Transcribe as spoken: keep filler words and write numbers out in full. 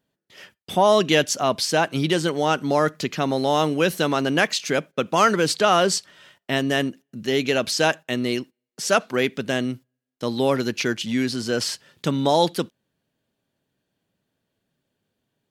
Paul gets upset, and he doesn't want Mark to come along with them on the next trip, but Barnabas does, and then they get upset and they separate, but then the Lord of the church uses this to multiply